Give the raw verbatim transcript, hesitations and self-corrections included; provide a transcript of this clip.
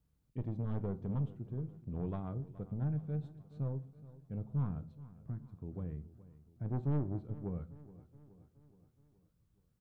It is neither demonstrative nor loud, but manifests itself in a quiet, practical way, and is always at work.